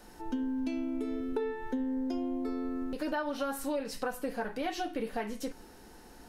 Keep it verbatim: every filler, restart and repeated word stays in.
И когда вы уже освоились в простых арпеджио, переходите